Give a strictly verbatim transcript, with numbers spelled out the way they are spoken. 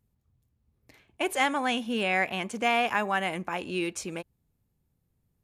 It's Emily here, and today I want to invite you to make